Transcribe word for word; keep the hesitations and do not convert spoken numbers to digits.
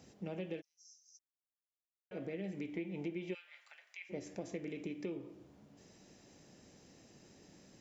in order to a balance between individual and collective responsibility too.